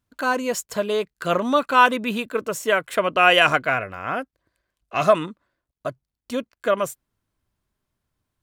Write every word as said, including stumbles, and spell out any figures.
कार्यस्थले कर्मकारिभिः कृतस्य अक्षमतायाः कारणात् अहम् अत्युत्क्रमस्थः